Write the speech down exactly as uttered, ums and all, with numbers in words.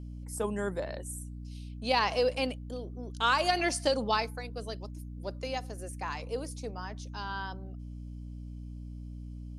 so nervous. Yeah, it, and I understood why Frank was like, what the, what the F is this guy? It was too much. Um,